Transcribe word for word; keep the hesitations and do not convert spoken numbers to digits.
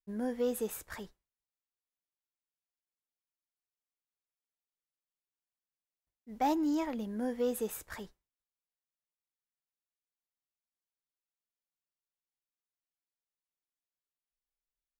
mauvais esprit. Bannir les mauvais esprits.